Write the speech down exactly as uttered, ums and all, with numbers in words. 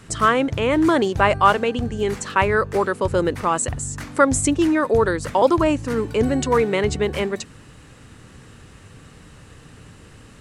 time and money by automating the entire order fulfillment process. From syncing your orders all the way through inventory management and return.